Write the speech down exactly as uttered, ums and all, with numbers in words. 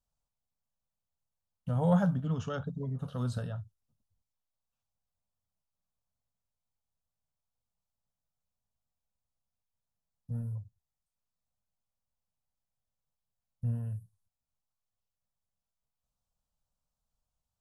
يعني هو واحد بيجيله شويه كده ويجي فتره ويزهق يعني. مم. مم.